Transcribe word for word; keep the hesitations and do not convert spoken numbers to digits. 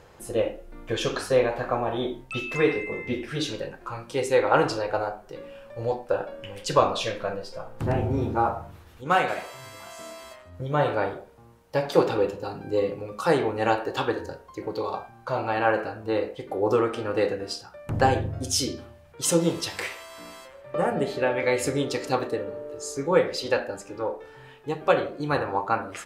つれ魚食性が高まり、ビッグウェイというこうビッグフィッシュみたいな関係性があるんじゃないかなって思った一番の瞬間でした。だいにいが二枚貝になります。二枚貝だけを食べてたんで、もう貝を狙って食べてたっていうことが考えられたんで、結構驚きのデータでした。だいいちい、イソギンチャク。なんでヒラメがイソギンチャク食べてるのってすごい不思議だったんですけど、やっぱり今でもわかんないです。